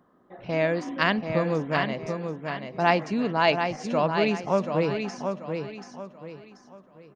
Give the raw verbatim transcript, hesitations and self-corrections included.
pears, and pomegranate. But I do like strawberries or grapes.